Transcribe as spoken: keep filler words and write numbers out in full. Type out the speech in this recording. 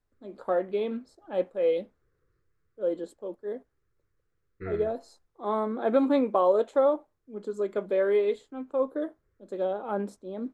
like card games. I play really just poker, mm. I guess. Um, I've been playing Balatro, which is like a variation of poker. It's like a, on Steam.